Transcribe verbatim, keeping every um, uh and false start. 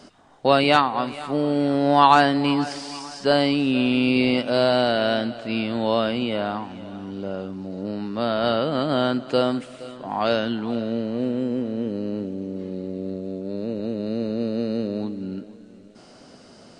ويعفو عن السيئات ويعلم ما تفعلون